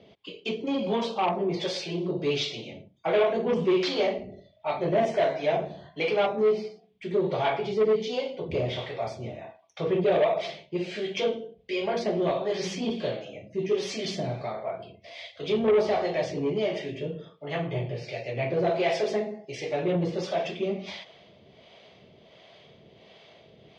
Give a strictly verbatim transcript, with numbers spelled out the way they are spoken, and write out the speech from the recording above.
कि इतने गुड्स आपने मिस्टर सलीम को बेच दिए। अगर आपने गुड्स बेची है, आपने लेस कर दिया, लेकिन आपने चूंकि उधार की चीजें बेची है तो कैश आपके पास नहीं आया, तो फिर क्या होगा, ये फ्यूचर पेमेंट्स है जो आपने रिसीव करनी है, फ्यूचर रिसीट्स हैं आपका कारोबार की। तो जिन लोगों से आपने पैसे लेने हैं फ्यूचर, उन्हें हम डेटर्स कहते हैं। डेटर्स आपके एसेट्स हैं, इससे पहले हम डिस्कस कर चुके हैं।